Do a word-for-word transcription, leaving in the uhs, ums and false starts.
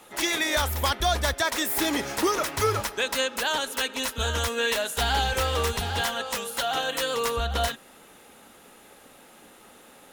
Kilias, Padoja, Jackie, see me. Take a blast, make you spend away your sorrow. You can't choose sorrow.